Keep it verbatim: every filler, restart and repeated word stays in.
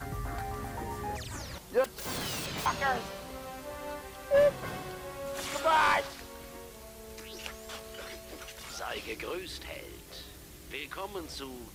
You fuckers! Goodbye! Sei gegrüßt, Held. Willkommen zu